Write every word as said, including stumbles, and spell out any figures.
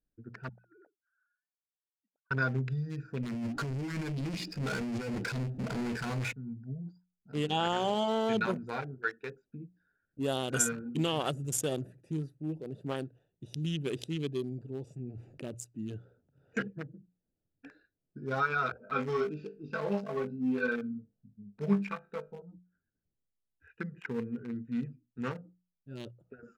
bekannte Analogie von dem grünen Licht in einem sehr bekannten amerikanischen Buch. Also Ja, den das, Namen sagen, Great Gatsby. ja, das, Ähm, genau, also das ist ja ein fiktives Buch und ich meine, ich liebe, ich liebe den großen Gatsby. Ja, ja, also ich, ich auch, aber die ähm, Botschaft davon stimmt schon irgendwie, ne? Ja. Das